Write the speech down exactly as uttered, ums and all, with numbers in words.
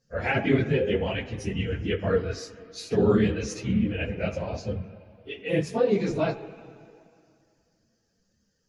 are happy with it. They want to continue and be a part of this story and this team, and I think that's awesome. And it's funny because last